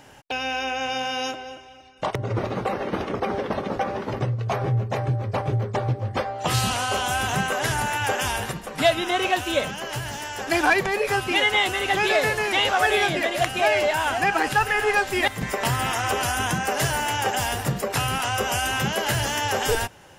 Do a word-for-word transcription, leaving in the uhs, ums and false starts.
ये मेरी गलती है। नहीं भाई मेरी गलती है। नहीं नहीं मेरी गलती है। नहीं बाबा मेरी गलती है। नहीं भाई साहब मेरी गलती है।